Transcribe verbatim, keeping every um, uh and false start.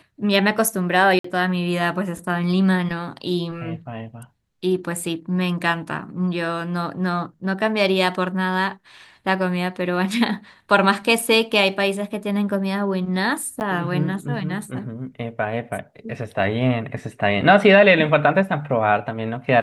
Ya me he acostumbrado, yo toda mi vida pues he estado en Lima, ¿no? Y, Epa, epa. y pues sí, me encanta. Yo no, no, no cambiaría por nada la comida peruana, por más que sé que hay países que tienen comida buenaza, Ujú, buenaza, ujú, buenaza. ujú. Epa, epa. Eso está bien, eso está bien. No, sí, dale, lo importante es tan probar también, no quedar